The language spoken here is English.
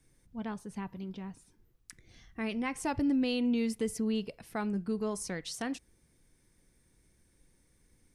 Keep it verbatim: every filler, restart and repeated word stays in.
What else is happening, Jess? All right, next up in the main news this week from the Google Search Central.